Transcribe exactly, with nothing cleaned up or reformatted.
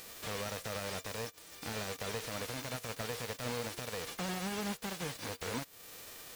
saludar a esta hora de la tarde a la alcaldesa María Franca Carazo. Alcaldesa, ¿qué tal? Muy buenas tardes. Hola, muy buenas tardes. El problema